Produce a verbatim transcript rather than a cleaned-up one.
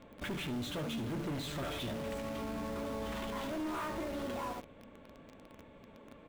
Encryption instruction with instruction. I don't know how to read that.